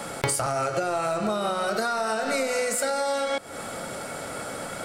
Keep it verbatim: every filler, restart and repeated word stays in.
सा गा मा धा नि सा